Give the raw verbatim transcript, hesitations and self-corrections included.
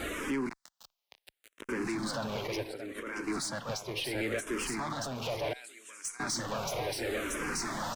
Jó Húsztani Érkezetlenek Rádió szerkesztőségében. Hallgatunk tehát a rádióban ezt a beszélgetést.